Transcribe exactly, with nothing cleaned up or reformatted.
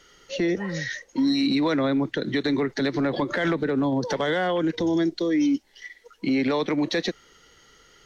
Y, y bueno, hemos, yo tengo el teléfono de Juan Carlos, pero no está apagado en estos momentos, y, y los otros muchachos